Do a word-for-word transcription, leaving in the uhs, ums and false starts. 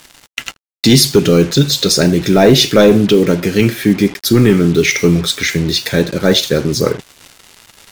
Dies bedeutet, dass eine gleichbleibende oder geringfügig zunehmende Strömungsgeschwindigkeit erreicht werden soll.